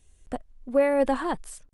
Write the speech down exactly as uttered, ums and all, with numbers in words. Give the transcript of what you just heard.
But where are the huts?